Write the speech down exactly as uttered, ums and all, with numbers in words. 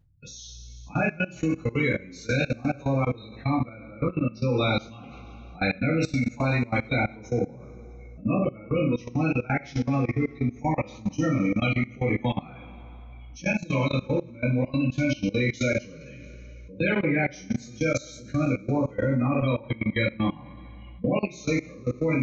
I had been through Korea, he said, and I thought I was a combat veteran until last night. I had never seen fighting like that before. Another veteran was reminded of action around the Hürtgen Forest in Germany in nineteen forty-five. Chances are that both men were unintentionally exaggerating, but their reaction suggests the kind of warfare not about in Vietnam. Morley Safer, reporting